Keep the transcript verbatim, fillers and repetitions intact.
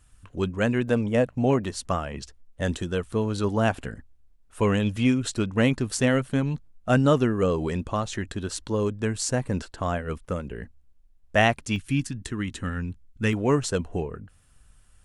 would render them yet more despised, and to their foes a laughter. For in view stood ranked of seraphim, another row in posture to explode their second tire of thunder. Back defeated to return, they worse abhorred.